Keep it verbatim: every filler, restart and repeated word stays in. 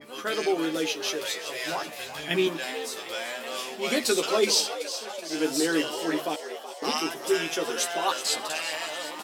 Incredible relationships of life. I mean, you get to the place, you've been married forty-five, you can complete each other's thoughts sometimes.